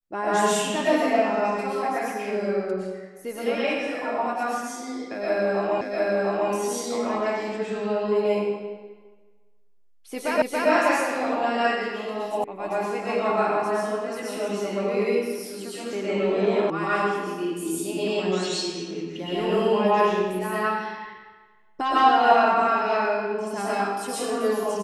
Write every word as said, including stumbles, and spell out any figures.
Bah, je suis tout à fait d'accord avec toi parce que c'est c'est vrai vrai qu'en partie, euh, en, euh, en psy, on a quelque chose de donné. C'est pas, C'est pas parce qu'on a des enfants, on va trouver qu'on va, on va se reposer sur les évoluer, sur tes données. Moi, je fais des dessiner, moi, je fais du piano, moi, je fais ça. Pas, pas, pas, pas, ça, sur le sens.